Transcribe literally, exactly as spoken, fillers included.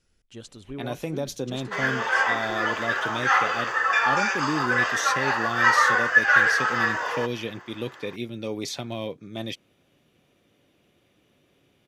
Just as we and I think food, that's the main point uh, I would like to make here. I, I don't believe we need to save lions so that they can sit in an enclosure and be looked at, even though we somehow managed